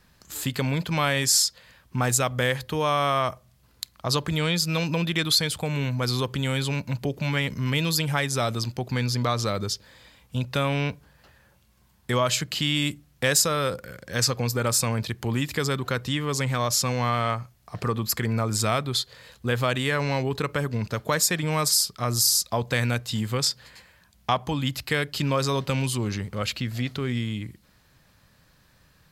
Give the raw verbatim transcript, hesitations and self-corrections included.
fica muito mais, mais aberto a... As opiniões, não, não diria do senso comum, mas as opiniões um, um pouco me, menos enraizadas, um pouco menos embasadas. Então, eu acho que essa, essa consideração entre políticas educativas em relação a, a produtos criminalizados levaria a uma outra pergunta. Quais seriam as, as alternativas à política que nós adotamos hoje? Eu acho que Vitor e...